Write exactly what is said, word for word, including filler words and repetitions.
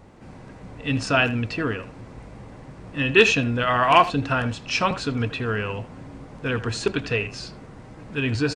inside the material. In addition, there are oftentimes chunks of material that are precipitates that exist